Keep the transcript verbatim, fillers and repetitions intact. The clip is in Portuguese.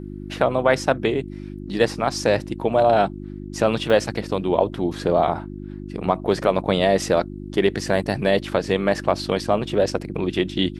ela não vai saber direcionar certo. E como ela, se ela não tiver essa questão do auto, sei lá, uma coisa que ela não conhece, ela querer pesquisar na internet, fazer mesclações, se ela não tiver essa tecnologia de